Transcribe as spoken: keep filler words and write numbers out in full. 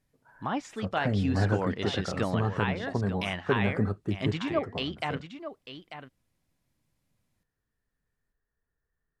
My sleep I Q score is just going higher and higher. And did you know eight out of did you know eight out of